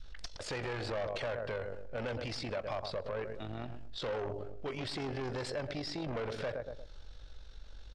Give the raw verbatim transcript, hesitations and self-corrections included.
say there's a character, an N P C that pops up, right? Mm-hmm. So what you see through this N P C might affect